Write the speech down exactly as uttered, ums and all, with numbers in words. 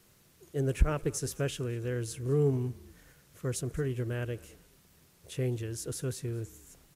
in the tropics especially, there's room for some pretty dramatic changes associated with